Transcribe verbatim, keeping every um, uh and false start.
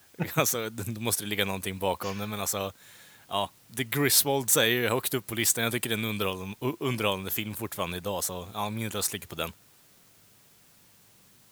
Alltså, då måste det ligga någonting bakom det, men alltså, ja, The Griswolds är ju högt upp på listan. Jag tycker det är en underhållande, underhållande film fortfarande idag, så ja, min röst ligger på den.